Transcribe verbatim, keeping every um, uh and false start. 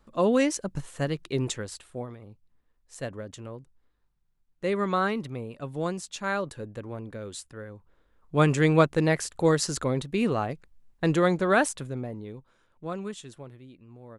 "Always a pathetic interest for me," said Reginald. "They remind me of one's childhood that one goes through, wondering what the next course is going to be like, and during the rest of the menu, one wishes one had eaten more of